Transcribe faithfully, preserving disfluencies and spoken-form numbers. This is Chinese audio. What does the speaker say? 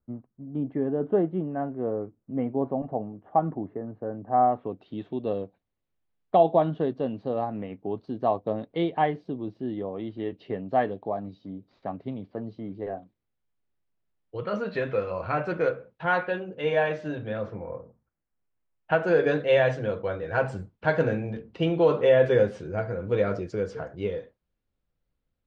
你你觉得最近那个美国总统川普先生他所提出的高关税政策和美国制造跟 A I 是不是有一些潜在的关系？想听你分析一下。我倒是觉得哦，它这个它跟 A I 是没有什么，它这个跟 A I 是没有关联，它只它可能听过 A I 这个词，它可能不了解这个产业。